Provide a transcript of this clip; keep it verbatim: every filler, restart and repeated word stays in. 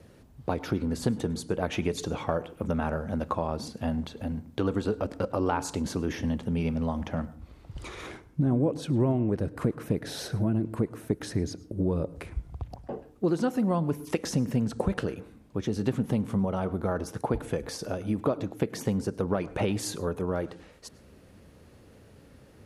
by treating the symptoms, but actually gets to the heart of the matter and the cause, and, and delivers a, a, a lasting solution into the medium and long term. Now, what's wrong with a quick fix? Why don't quick fixes work? Well, there's nothing wrong with fixing things quickly, which is a different thing from what I regard as the quick fix. Uh, you've got to fix things at the right pace or at the right